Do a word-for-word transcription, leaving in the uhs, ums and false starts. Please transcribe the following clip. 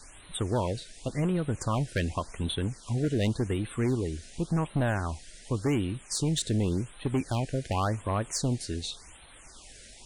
So was, at any other time, friend Hopkinson, I would lend to thee freely, but not now, for thee, seems to me, to be out of thy right senses.